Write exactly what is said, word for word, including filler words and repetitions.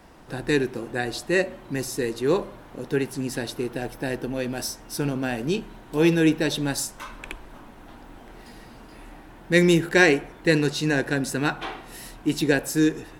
立てると題してメッセージを取り次ぎさせていただきたいと思います。その前にお祈りいたします。恵み深い天の父なる神様、いちがつ